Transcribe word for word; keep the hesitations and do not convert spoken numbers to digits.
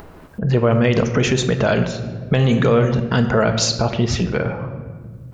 They were made of precious metals, mainly gold and perhaps partly silver.